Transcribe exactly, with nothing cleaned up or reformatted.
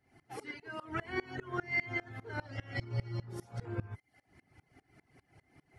Cigarette with a lipstick.